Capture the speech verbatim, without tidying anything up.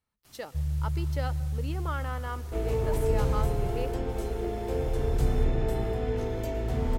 च अपि च म्रियमाणानां कृते तस्याः गृहे